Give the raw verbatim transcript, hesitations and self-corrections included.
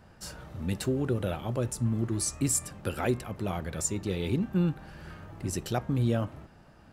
Methode oder der Arbeitsmodus ist Breitablage. Das seht ihr hier hinten, diese Klappen hier.